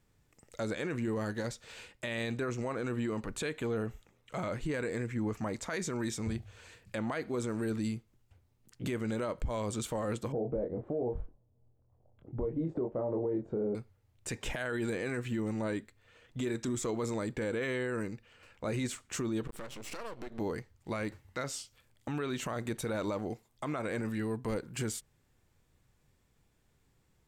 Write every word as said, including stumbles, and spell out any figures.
as an interviewer, I guess. And there's one interview in particular. Uh, he had an interview with Mike Tyson recently, and Mike wasn't really giving it up, pause, as far as the whole back and forth. But he still found a way to to carry the interview and like get it through, so it wasn't like dead air. And like, he's truly a professional. Shout out Big Boy. Like, that's, I'm really trying to get to that level. I'm not an interviewer, but just